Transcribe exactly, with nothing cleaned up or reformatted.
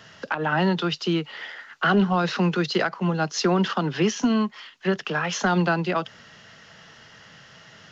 Alleine durch die Anhäufung, durch die Akkumulation von Wissen wird gleichsam dann die